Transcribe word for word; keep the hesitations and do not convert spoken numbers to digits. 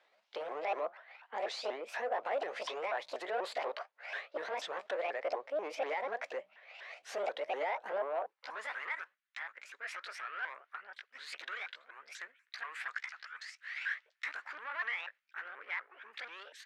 っていう問題もあるし、最後はバイデン夫人が引きずり下ろしたよという話もあったぐらいだけど、ケネディさんやらなくて済んだというか、いや、あの、止めざるを得なかったわけですよ。これ佐藤さんのあの分析通りだと思うんですよね。トランプファクターだと思うんです。ただこのままね、あの、いや、本当に